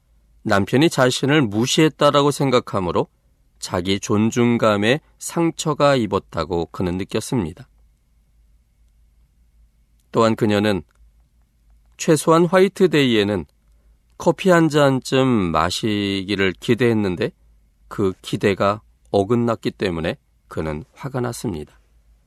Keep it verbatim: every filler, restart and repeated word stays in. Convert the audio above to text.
남편이 자신을 무시했다라고 생각하므로 자기 존중감에 상처가 입었다고 그는 느꼈습니다. 또한 그녀는 최소한 화이트데이에는 커피 한 잔쯤 마시기를 기대했는데 그 기대가 어긋났기 때문에 그는 화가 났습니다.